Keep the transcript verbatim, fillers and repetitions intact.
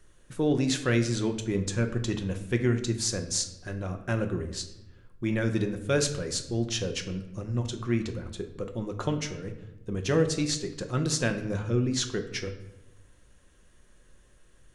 If all these phrases ought to be interpreted in a figurative sense and are allegories, we know that in the first place all churchmen are not agreed about it, but on the contrary, the majority stick to understanding the Holy Scripture